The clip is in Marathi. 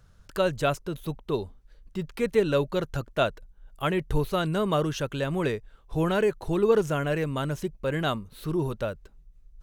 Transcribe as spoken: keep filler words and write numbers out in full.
जितका जास्त चुकतो, तितके ते लवकर थकतात आणि ठोसा न मारू शकल्यामुळे होणारे खोलवर जाणारे मानसिक परिणाम सुरू होतात.